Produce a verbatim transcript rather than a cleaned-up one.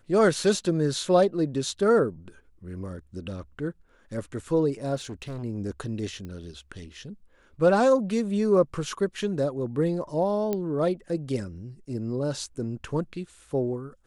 "Your system is slightly disturbed," remarked the doctor, after fully ascertaining the condition of his patient. "But I'll give you a prescription that will bring all right again in less than twenty-four